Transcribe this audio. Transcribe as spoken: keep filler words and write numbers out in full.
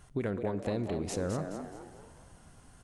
We don't want them, do we, Sarah?